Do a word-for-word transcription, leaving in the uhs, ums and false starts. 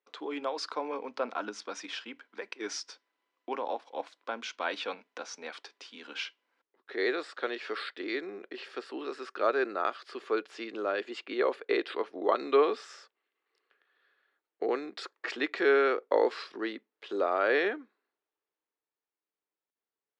Tastatur hinauskomme und dann alles, was ich schrieb, weg ist. Oder auch oft beim Speichern. Das nervt tierisch. Okay, das kann ich verstehen. Ich versuche das jetzt gerade nachzuvollziehen live. Ich gehe auf Age of Wonders und klicke auf Reply.